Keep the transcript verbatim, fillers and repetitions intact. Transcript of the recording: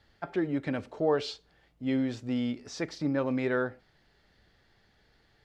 After you can, of course, use the sixty millimeter